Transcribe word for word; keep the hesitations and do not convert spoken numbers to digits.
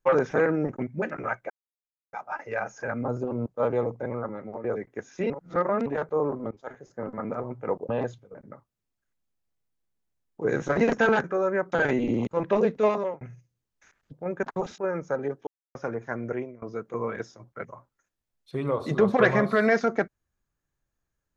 puede ser, bueno, no acaba, ya será más de un, todavía lo tengo en la memoria de que sí, cerraron ya todos los mensajes que me mandaron, pero con eso, pero no. Pues ahí está la todavía para ir, con todo y todo. Supongo que todos pueden salir por los alejandrinos de todo eso, pero... Sí, los, y tú, los por temas... ejemplo, en eso que